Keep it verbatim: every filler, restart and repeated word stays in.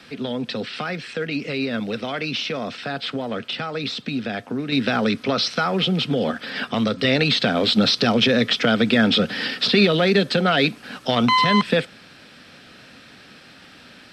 Long till five thirty a.m. with Artie Shaw, Fats Waller, Charlie Spivak, Rudy Valley, plus thousands more on the Danny Styles Nostalgia Extravaganza. See you later tonight on ten fifty.